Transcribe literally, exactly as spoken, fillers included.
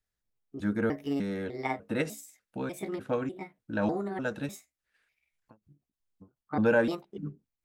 Yo creo que la tres puede ser mi favorita, la uno o la tres. Cuando era bien chico.